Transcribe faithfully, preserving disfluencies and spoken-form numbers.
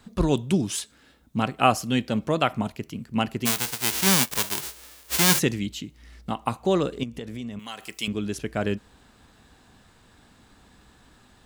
produs. A, să nu uităm product marketing. Marketing trebuie să fie și un produs, și un servicii. Da, acolo intervine marketingul despre care